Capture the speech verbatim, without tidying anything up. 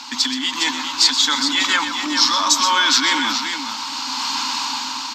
телевидение с очернением ужасного режима.